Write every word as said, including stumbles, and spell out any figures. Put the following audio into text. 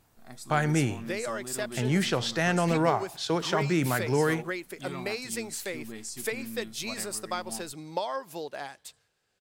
by me, and you shall stand on the rock. So it shall be, my glory. Great faith, amazing faith, faith that Jesus, the Bible says, marveled at.